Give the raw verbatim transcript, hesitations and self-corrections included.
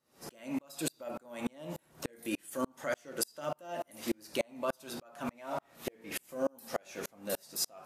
gangbusters about going in, there'd be firm pressure to stop that, and if he was gangbusters about coming out, there'd be firm pressure from this to stop